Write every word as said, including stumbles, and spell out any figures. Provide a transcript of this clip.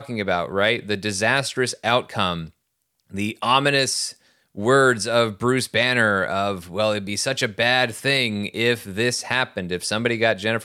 talking about, right? The disastrous outcome, the ominous words of Bruce Banner of, well, it'd be such a bad thing if this happened, if somebody got Jennifer